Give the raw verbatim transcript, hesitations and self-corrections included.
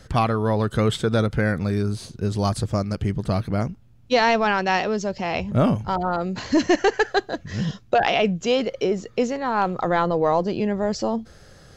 Potter roller coaster that apparently is is lots of fun that people talk about. Yeah, I went on that. It was okay. Oh. Um, but I, I did. Is isn't um Around the World at Universal?